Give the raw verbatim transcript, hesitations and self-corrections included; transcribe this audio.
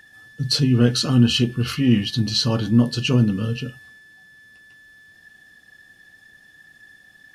The T-Rex ownership refused and decided not to join the merger.